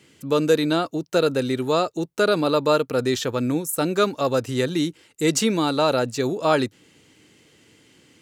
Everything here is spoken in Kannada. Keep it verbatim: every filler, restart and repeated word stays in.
ಬಂದರಿನ ಉತ್ತರದಲ್ಲಿರುವ ಉತ್ತರ ಮಲಬಾರ್ ಪ್ರದೇಶವನ್ನು ಸಂಗಮ್ ಅವಧಿಯಲ್ಲಿ ಎಝಿಮಾಲಾ ರಾಜ್ಯವು ಆಳಿತು.